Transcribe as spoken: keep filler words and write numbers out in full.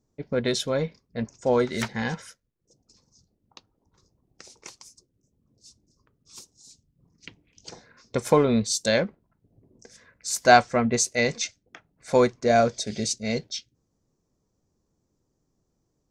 Go this way and fold it in half. The following step, start from this edge, fold down to this edge.